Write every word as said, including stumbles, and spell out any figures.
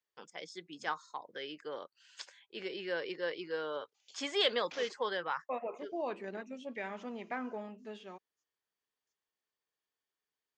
才是比较好的一个一个一个一个一个，其实也没有对错，对吧？呃，不过我觉得就是比方说你办公的时候。